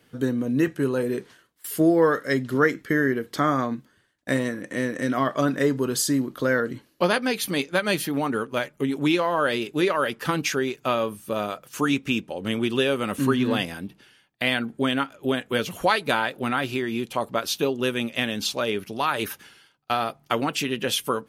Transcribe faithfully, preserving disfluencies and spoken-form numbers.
been manipulated for a great period of time and, and, and are unable to see with clarity. Well, that makes me that makes me wonder. Like we are a we are a country of uh, free people. I mean, we live in a free mm-hmm. land. And when I, when as a white guy, when I hear you talk about still living an enslaved life, uh, I want you to just for